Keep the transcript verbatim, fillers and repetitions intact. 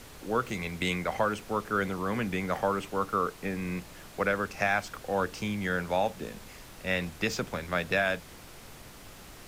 working and being the hardest worker in the room and being the hardest worker in whatever task or team you're involved in. And discipline. My dad